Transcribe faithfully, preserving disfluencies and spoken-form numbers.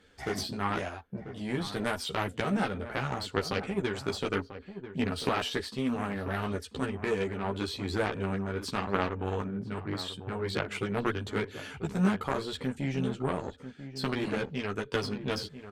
that's not yeah. used, and that's I've done that in the past where it's like, hey, there's this other, you know, slash sixteen lying around that's plenty big, and I'll just use that, knowing that it's not routable and nobody's nobody's actually numbered into it. But then that causes confusion as well. Somebody that you know that doesn't necessarily